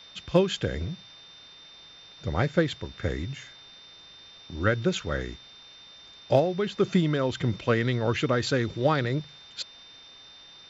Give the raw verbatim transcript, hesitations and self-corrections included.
posting to my Facebook page read this way: always the females complaining, or should I say whining,